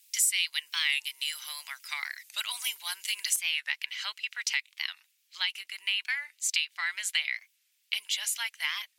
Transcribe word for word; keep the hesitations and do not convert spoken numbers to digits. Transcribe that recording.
to say when buying a new home or car, but only one thing to say that can help you protect them. Like a good neighbor, State Farm is there. And just like that,